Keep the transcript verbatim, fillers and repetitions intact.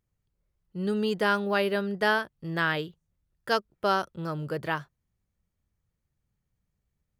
ꯅꯨꯃꯤꯗꯥꯡꯋꯥꯏꯔꯝꯗ ꯅꯥꯏ, ꯀꯛꯄ ꯉꯝꯒꯗ꯭ꯔꯥ?